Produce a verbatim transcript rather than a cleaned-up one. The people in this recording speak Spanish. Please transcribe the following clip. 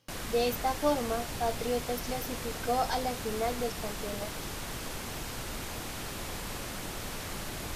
De esta forma, Patriotas clasificó a la final del campeonato.